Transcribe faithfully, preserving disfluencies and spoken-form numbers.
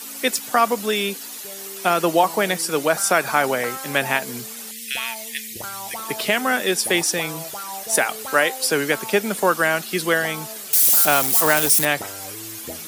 It's probably uh, the walkway next to the West Side Highway in Manhattan. The camera is facing south, right? So we've got the kid in the foreground. He's wearing um, around his neck